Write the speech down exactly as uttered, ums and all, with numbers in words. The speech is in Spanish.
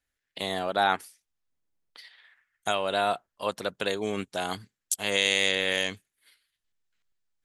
Eh, ahora, ahora otra pregunta. Eh,